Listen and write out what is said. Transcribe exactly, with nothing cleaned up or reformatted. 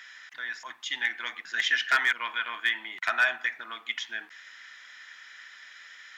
To jest odcinek drogi ze ścieżkami rowerowymi, kanałem technologicznym.